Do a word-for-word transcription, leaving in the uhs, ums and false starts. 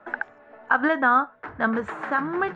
அவ்வளோதான், நம்ம செம்ம